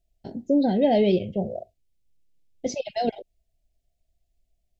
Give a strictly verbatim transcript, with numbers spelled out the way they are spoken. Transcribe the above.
增长越来越严重了，而且也没有人。